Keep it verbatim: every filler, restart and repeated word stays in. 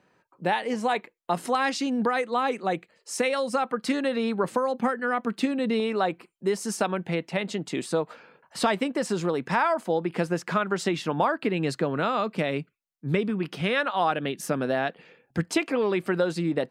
that is like a flashing bright light, like sales opportunity, referral partner opportunity. Like this is someone pay attention to. So, so I think this is really powerful because this conversational marketing is going, oh, okay, maybe we can automate some of that, particularly for those of you that